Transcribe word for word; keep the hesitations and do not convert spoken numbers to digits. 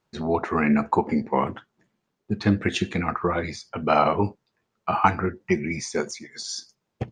There is water in a cooking pot. The temperature cannot rise above one hundred degrees Celsius.